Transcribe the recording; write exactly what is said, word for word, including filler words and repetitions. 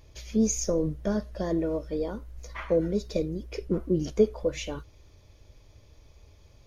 fit son baccalauréat en mécanique où il décrocha